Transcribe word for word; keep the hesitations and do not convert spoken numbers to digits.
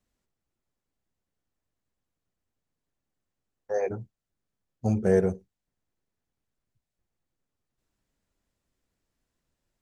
Pero, un pero.